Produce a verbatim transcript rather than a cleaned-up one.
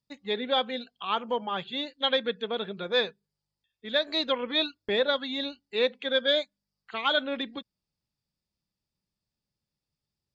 ஜெனீவாவில் ஆரம்பமாகி நடைபெற்று வருகின்றது. இலங்கை தொடர்பில் பேரவையில் ஏற்கனவே கால நீடிப்பு